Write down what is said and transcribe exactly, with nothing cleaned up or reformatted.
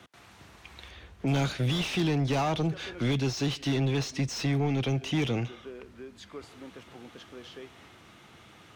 Nach wie vielen Jahren würde sich die Investition rentieren?